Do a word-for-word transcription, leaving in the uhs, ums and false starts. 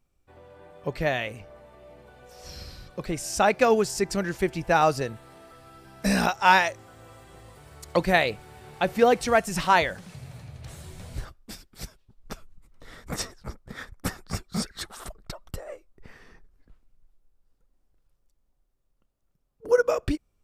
Okay. Okay, Psycho was six hundred fifty thousand. I... Okay. I feel like Tourette's is higher. Such a fucked up day. What about people?